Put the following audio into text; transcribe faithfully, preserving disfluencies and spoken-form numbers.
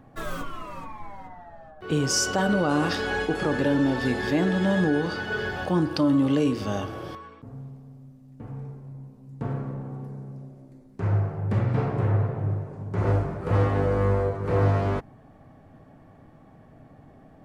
Está no ar o programa Vivendo no Amor, com Antônio Leiva.